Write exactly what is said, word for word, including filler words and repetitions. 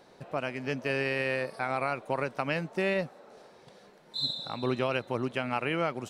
para que intente agarrar correctamente. Ambos luchadores pues luchan arriba, cruzando.